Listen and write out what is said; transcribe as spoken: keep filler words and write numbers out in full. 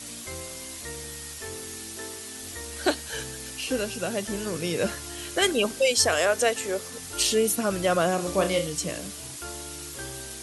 是的，是的，还挺努力的。那你会想要再去吃一次他们家吗？他们关店之前？